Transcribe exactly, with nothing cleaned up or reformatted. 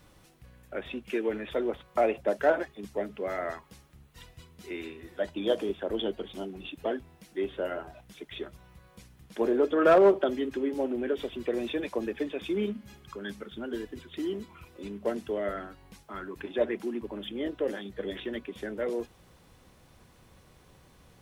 Así que bueno, es algo a destacar en cuanto a eh, la actividad que desarrolla el personal municipal de esa sección. Por el otro lado, también tuvimos numerosas intervenciones con Defensa Civil, con el personal de Defensa Civil, en cuanto a, a lo que ya es de público conocimiento, las intervenciones que se han dado